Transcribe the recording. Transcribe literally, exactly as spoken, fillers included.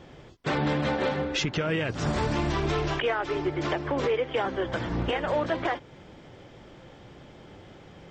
Şikayət. Qiyabi idi bizdə, pul verib yazdırdıq. Yəni orada təs